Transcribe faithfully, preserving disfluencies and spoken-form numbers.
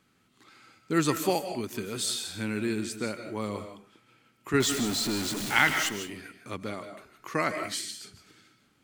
There's a fault with this, and it is that while Christmas is actually about Christ,